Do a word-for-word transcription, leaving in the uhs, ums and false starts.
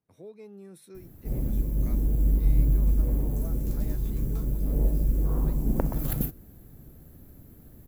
方言ニュースいってみましょうか。えー、今日の担当は林久子さんです。はい、こんにちは。